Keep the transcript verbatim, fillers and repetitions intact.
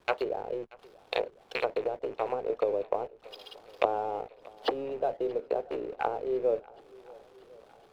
a pê i, tức là cái giá trị format yêu cầu bài toán. Và khi đã tìm được giá trị a i rồi